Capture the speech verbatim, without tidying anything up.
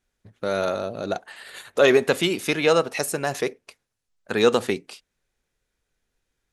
فلا. طيب انت في في رياضة بتحس انها فيك، رياضة فيك؟